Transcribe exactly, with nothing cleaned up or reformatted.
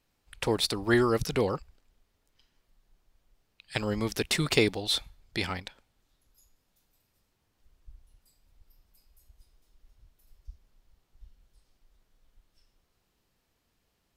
towards the rear of the door and remove the two cables behind.